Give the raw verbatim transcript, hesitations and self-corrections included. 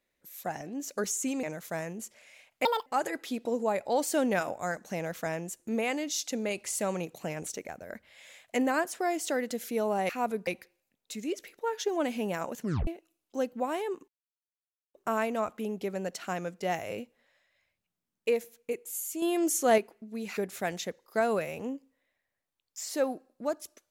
friends or seem planner friends, and other people who I also know aren't planner friends manage to make so many plans together. And that's where I started to feel like, have a, like, do these people actually want to hang out with me? Like, why am I not being given the time of day if it seems like we have good friendship growing? So what's